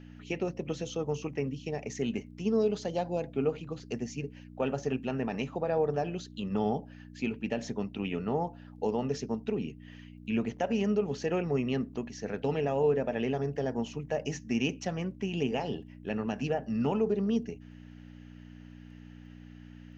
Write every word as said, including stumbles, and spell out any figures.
objeto de este proceso de consulta indígena es el destino de los hallazgos arqueológicos, es decir, cuál va a ser el plan de manejo para abordarlos, y no si el hospital se construye o no, o dónde se construye. Y lo que está pidiendo el vocero del movimiento, que se retome la obra paralelamente a la consulta, es derechamente ilegal. La normativa no lo permite.